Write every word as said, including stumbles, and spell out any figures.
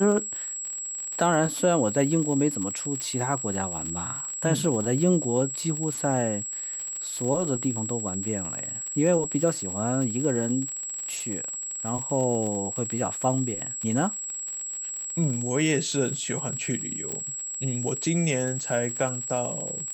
就是当然，虽然我在英国没怎么出其他国家玩吧，但是我在英国几乎在所有的地方都玩遍了耶，因为我比较喜欢一个人去，然后会比较方便。你呢？嗯，我也是很喜欢去旅游。嗯，我今年才刚到